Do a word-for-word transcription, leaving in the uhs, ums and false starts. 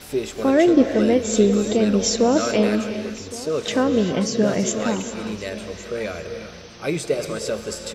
Foreign diplomacy can be suave and charming as well as tough. I used to ask myself this too.